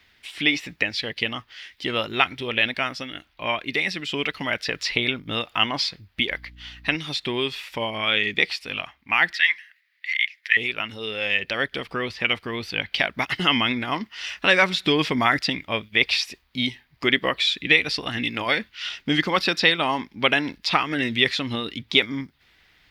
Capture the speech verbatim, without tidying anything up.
fleste danskere kender. De har været langt ud af landegrænserne, og i dagens episode der kommer jeg til at tale med Anders Birk. Han har stået for øh, vækst eller marketing. Helt, helt han hed uh, Director of Growth, Head of Growth, ja, kært barn har mange navne. Han har i hvert fald stået for marketing og vækst i Goodiebox. I dag der sidder han i Nøje, men vi kommer til at tale om, hvordan tager man en virksomhed igennem